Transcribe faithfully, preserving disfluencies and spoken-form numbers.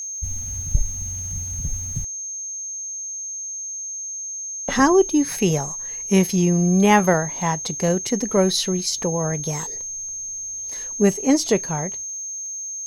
How would you feel if you never had to go to the grocery store again? With Instacart,